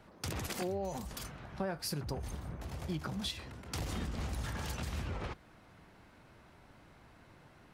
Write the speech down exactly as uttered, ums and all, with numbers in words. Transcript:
おお、早くするといいかもしれん。